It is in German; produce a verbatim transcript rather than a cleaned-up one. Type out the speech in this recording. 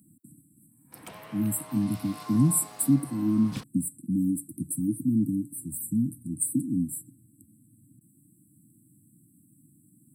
Nach Artikel eins Zutrauen ist meist bezeichnender für sie als für uns.